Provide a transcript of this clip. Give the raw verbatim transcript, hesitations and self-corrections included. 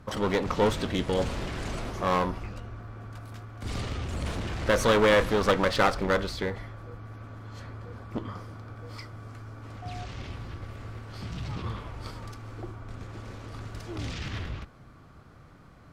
comfortable getting close to people. Um, that's the only way it feels like my shots can register.